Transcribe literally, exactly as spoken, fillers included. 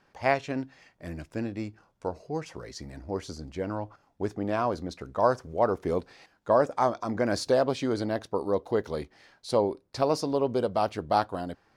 passion and an affinity for horse racing and horses in general. With me now is Mister Garth Waterfield. Garth, I'm going to establish you as an expert real quickly. So tell us a little bit about your background.